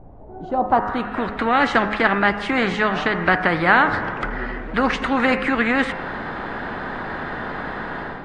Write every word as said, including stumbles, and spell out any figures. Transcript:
Jean-Patrick Courtois, Jean-Pierre Mathieu et Georgette Bataillard. Donc je trouvais curieux